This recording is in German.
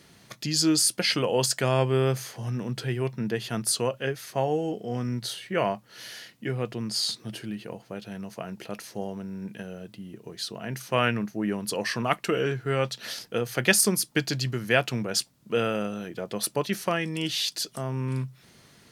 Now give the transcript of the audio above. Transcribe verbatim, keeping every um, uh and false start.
diese Special-Ausgabe von Unter Jotendächern zur L V und ja, ihr hört uns natürlich auch weiterhin auf allen Plattformen, äh, die euch so einfallen und wo ihr uns auch schon aktuell hört. Äh, vergesst uns bitte die Bewertung bei Sp- äh, ja, doch Spotify nicht. Ähm,